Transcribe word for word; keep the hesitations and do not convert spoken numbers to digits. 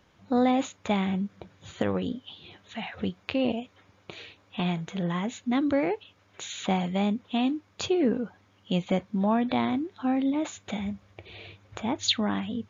less than three. Very good. And the last number, seven and two. Is it more than or less than? That's right.